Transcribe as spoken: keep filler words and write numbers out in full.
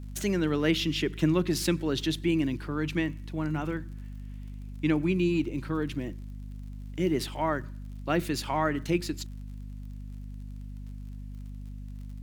Investing in the relationship can look as simple as just being an encouragement to one another. You know, we need encouragement. It is hard. Life is hard. It takes its